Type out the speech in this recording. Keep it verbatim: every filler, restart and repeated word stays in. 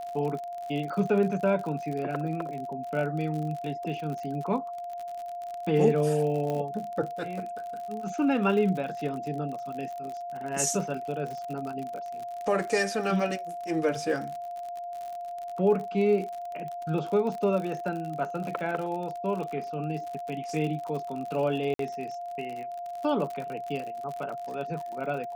porque justamente estaba considerando en, en comprarme un PlayStation cinco, pero eh, es una mala inversión, siéndonos honestos. A estas alturas es una mala inversión. ¿Por qué es una mala in- inversión? Porque los juegos todavía están bastante caros, todo lo que son este periféricos, controles, este todo lo que requiere, ¿no? Para poderse jugar adecuadamente.